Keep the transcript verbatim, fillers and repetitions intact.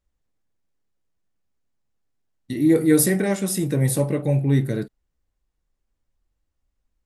E eu, e eu sempre acho assim também, só para concluir, cara.